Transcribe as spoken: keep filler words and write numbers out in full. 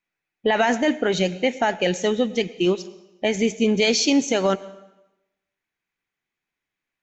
L'abast del projecte fa que els seus objectius es distingeixin segons